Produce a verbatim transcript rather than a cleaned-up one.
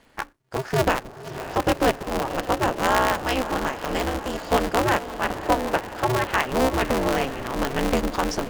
ก็คือแบบเขาไปเปิดหมวกแล้วก็แบบว่ามาอยู่บนไหล่เขาเล่นดนตรีคนก็แบบมันคงแบบเข้ามาถ่ายรูปมาดูอะไรอย่างเงี้ยเนาะเหมือนมันดึงความสน